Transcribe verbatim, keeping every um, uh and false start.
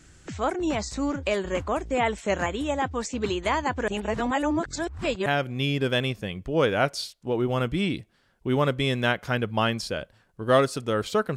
California Sur, el recorte al cerraría la posibilidad a redomalo mucho ello. Have need of anything. Boy, that's what we want to be. We want to be in that kind of mindset, regardless of their circumstances.